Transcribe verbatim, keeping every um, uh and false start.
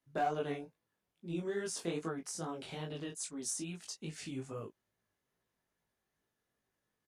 Balloting. Nimir's favorite song candidates received a few votes.